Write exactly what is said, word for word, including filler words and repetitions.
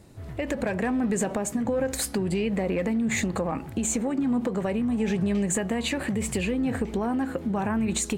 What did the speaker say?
Это программа «Безопасный город», в студии Дарья Данющенкова. И сегодня мы поговорим о ежедневных задачах, достижениях и планах Барановичских